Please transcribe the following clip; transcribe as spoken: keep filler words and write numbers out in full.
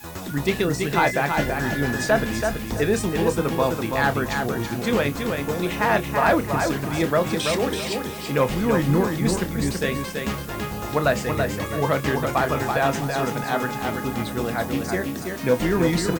ridiculously high back to what we were doing in the seventies. It is a little bit above the average of what we've been doing, but we had what I would consider to be a relative shortage. You know, if we were not used to producing, what did I say, four hundred to five hundred thousand, sort of an average average with these really high beats here. You know, if we were used to